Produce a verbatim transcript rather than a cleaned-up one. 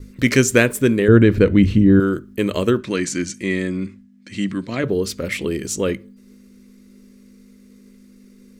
Because that's the narrative that we hear in other places in the Hebrew Bible, especially. It's like